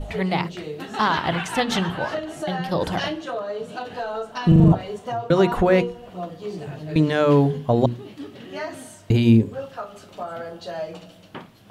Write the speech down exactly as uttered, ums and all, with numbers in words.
her neck, uh, an extension cord, and killed her. Really quick, we know a lot. He